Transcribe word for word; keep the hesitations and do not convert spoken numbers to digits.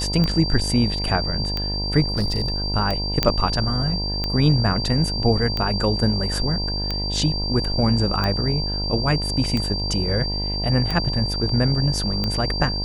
distinctly perceived caverns frequented by hippopotami, green mountains bordered by golden lacework, sheep with horns of ivory, a wide species of deer, and inhabitants with membranous wings like bats.